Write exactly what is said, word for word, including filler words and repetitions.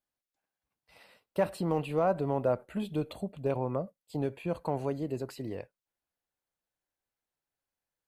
Cartimandua demanda plus de troupes des Romains, qui ne purent qu'envoyer des auxiliaires.